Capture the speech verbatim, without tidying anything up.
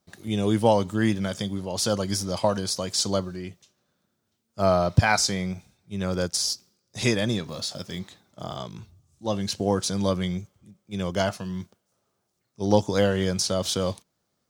you know, we've all agreed, and I think we've all said, like, this is the hardest, like, celebrity uh, passing, you know, that's hit any of us, I think. Um, loving sports and loving, you know, a guy from the local area and stuff. So